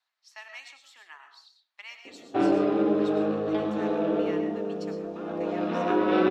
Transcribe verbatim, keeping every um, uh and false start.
Serveis opcionals. Prèvia sol·licitud es pot utilitzar l'enviant de mitja cua que hi ha